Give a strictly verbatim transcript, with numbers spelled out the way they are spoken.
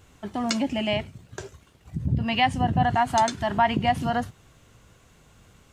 तळून घेतलेले आहेत. तुम्ही गॅसवर करत असाल तर बारीक गॅसवरच